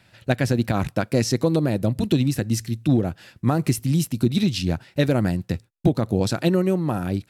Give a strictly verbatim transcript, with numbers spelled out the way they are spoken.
La Casa di Carta, che secondo me da un punto di vista di scrittura ma anche stilistico e di regia è veramente poca cosa, e non ne ho mai